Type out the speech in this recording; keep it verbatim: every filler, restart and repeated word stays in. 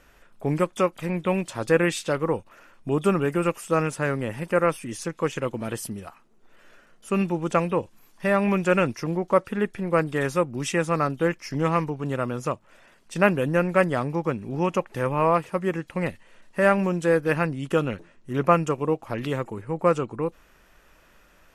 공격적 행동 자제를 시작으로 모든 외교적 수단을 사용해 해결할 수 있을 것이라고 말했습니다. 순 부부장도 해양 문제는 중국과 필리핀 관계에서 무시해서는 안 될 중요한 부분이라면서 지난 몇 년간 양국은 우호적 대화와 협의를 통해 해양 문제에 대한 이견을 일반적으로 관리하고 효과적으로